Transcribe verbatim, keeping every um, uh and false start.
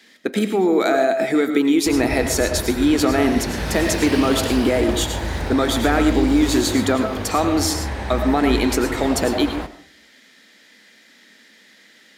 The people uh, who have been using their headsets for years on end tend to be the most engaged, the most valuable users who dump tons of money into the content. E-